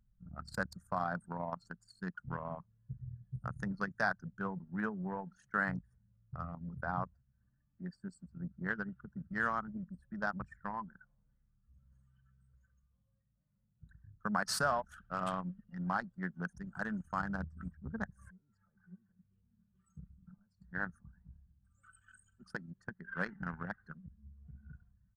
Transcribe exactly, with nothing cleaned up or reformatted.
uh, set to five raw, set to six raw, uh, things like that to build real-world strength um, without the assistance of the gear. Then he put the gear on and he could be that much stronger. For myself, um, in my geared lifting, I didn't find that to be. Look at that face. That's terrifying. Looks like you took it right in the rectum.